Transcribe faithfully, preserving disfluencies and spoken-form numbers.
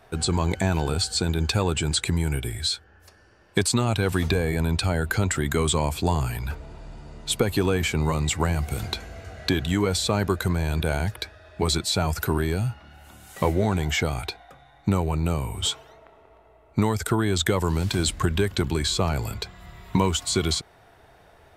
among analysts and intelligence communities. It's not every day an entire country goes offline. Speculation runs rampant. Did U S Cyber Command act? Was it South Korea? A warning shot? No one knows. North Korea's government is predictably silent. Most citizens